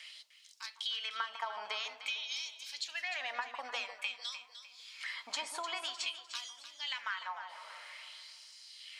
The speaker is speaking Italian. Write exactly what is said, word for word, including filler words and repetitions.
A chi le manca un dente? Eh, ti faccio vedere, mi manca un dente. No, no. Gesù le dice, allunga la mano.